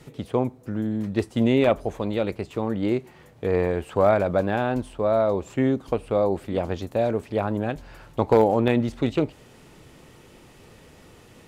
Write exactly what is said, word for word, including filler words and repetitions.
qui sont plus destinés à approfondir les questions liées euh, soit à la banane, soit au sucre, soit aux filières végétales, aux filières animales. Donc on, on a une disposition qui